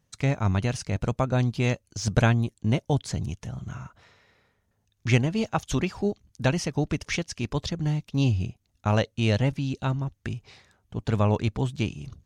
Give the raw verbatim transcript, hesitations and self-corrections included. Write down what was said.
a maďarské propagandě zbraň neocenitelná. V Ženevě a v Curychu dali se koupit všechny potřebné knihy, ale i reví a mapy. To trvalo i později.